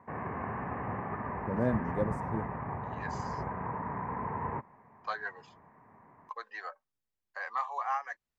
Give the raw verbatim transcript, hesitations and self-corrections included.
تمام، إجابة صحيحة. يس. طيب يا باشا، خد دي بقى. ما هو أعلى